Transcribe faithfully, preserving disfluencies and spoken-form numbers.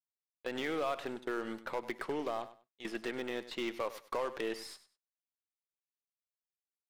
The new Latin term corbicula is a diminutive of corbis,